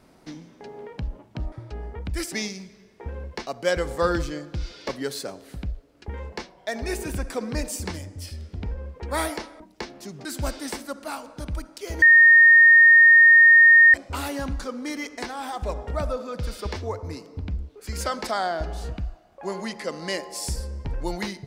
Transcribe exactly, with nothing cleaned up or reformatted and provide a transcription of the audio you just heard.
This be a better version of yourself. And this is a commencement, right? To this is what this is about, the beginning. I am committed and I have a brotherhood to support me. See, sometimes when we commence, when we